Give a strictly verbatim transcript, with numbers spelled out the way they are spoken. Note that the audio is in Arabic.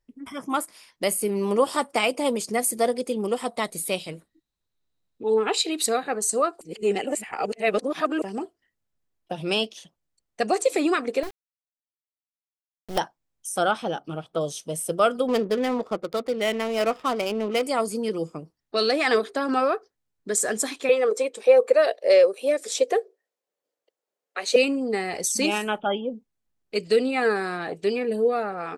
احنا في مصر، بس الملوحة بتاعتها مش نفس درجة الملوحة بتاعت الساحل. وما اعرفش ليه بصراحه، بس هو اللي مألوف في حق ابو بطروح حبله، فاهمه؟ فهماكي. طب رحتي الفيوم قبل كده؟ لا، الصراحة لا ما رحتاش، بس برضو من ضمن المخططات اللي انا ناوية اروحها لان ولادي عاوزين يروحوا. والله انا رحتها مره، بس انصحك يعني لما تيجي تروحيها وكده آه، روحيها في الشتاء، عشان آه، الصيف يعني طيب. الدنيا الدنيا اللي هو